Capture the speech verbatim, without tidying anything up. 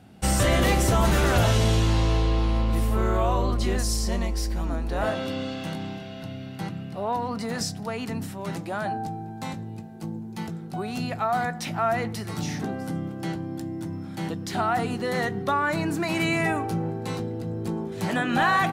Cynics on the run. If we're all just cynics come undone, all just waiting for the gun. We are tied to the truth, the tie that binds me to you, and I'm